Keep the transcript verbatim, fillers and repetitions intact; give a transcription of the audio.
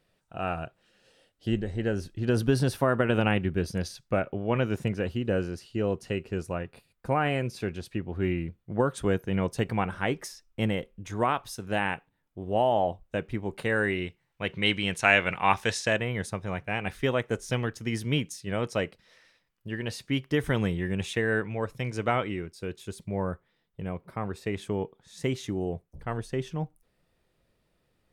Uh, he he does he does business far better than I do business. But one of the things that he does is he'll take his like clients or just people who he works with, and he'll take them on hikes, and it drops that wall that people carry, like maybe inside of an office setting or something like that. And I feel like that's similar to these meets. You know, it's like you're going to speak differently. You're going to share more things about you. So it's just more, you know, conversational, conversational, conversational.